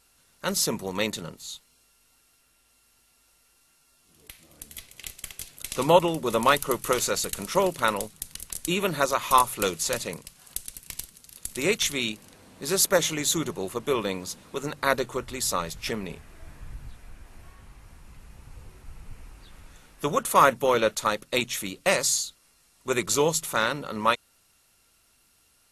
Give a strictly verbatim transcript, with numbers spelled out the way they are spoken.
and simple maintenance. The model with a microprocessor control panel even has a half-load setting. The H V is especially suitable for buildings with an adequately sized chimney. The wood-fired boiler type H V S, with exhaust fan and mic